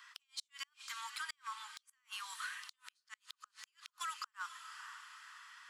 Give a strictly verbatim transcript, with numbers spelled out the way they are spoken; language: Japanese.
研修であっても去年はもう機材を準備したりとかっていうところから